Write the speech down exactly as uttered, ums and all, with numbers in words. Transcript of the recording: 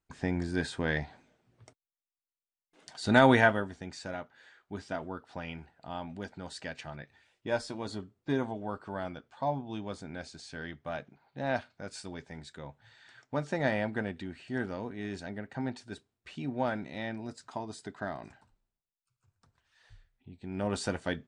things this way. So now we have everything set up with that work plane um, with no sketch on it. Yes, it was a bit of a workaround that probably wasn't necessary, but yeah, that's the way things go. One thing I am going to do here though is I'm going to come into this P one and let's call this the crown. You can notice that if I